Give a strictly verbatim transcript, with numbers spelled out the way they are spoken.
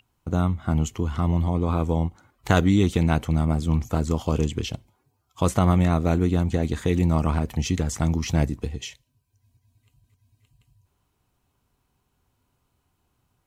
آدم هنوز تو همون حال و هوام، طبیعیه که نتونم از اون فضا خارج بشم. خواستم همین اول بگم که اگه خیلی ناراحت میشید اصلا گوش ندید بهش.